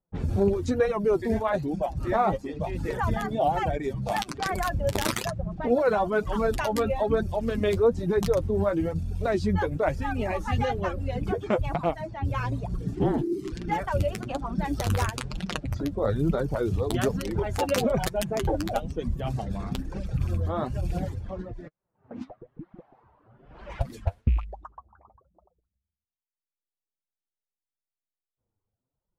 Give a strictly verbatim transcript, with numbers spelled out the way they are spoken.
补今天有没有督麦？督保啊，今天没有安排联保。那要得奖要怎么办？不会的，我们我们我们我们我们每隔几天就有督麦，你们耐心等待。所以你还是认为党员就是给黄珊珊压力啊？嗯，现在党员一直给黄珊珊压力。奇怪，你是来台的时候，你还是还是认为黄珊珊有当选比较好吗？嗯。